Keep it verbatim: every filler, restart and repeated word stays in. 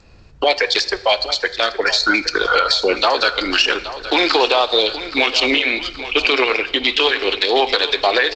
Toate aceste patru spectacole sunt sold out, dacă nu mă înșel. Încă o dată, mulțumim tuturor iubitorilor de operă, de balet,